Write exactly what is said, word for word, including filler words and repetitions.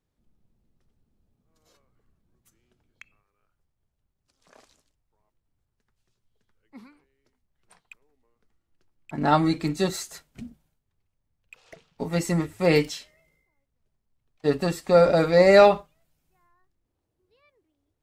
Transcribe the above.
And now we can just put this in the fridge. So just go over here.